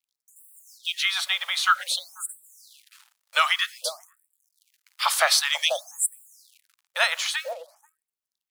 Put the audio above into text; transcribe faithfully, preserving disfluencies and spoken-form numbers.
Did Jesus need to be circumcised? No, he didn't. How fascinating. Isn't that interesting?